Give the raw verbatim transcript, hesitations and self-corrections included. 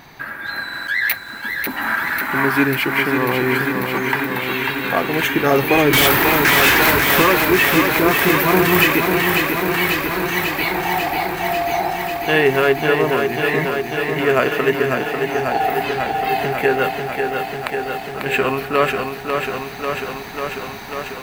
المزيد نشوف هذا مشكلة هذا فرج فرج مشكلة كافي فرج مشكلة اي هاي هي هاي خليتها هاي خليتها هاي خليتها هاي كذا كذا كذا نشر الفلاش الفلاش الفلاش الفلاش الفلاش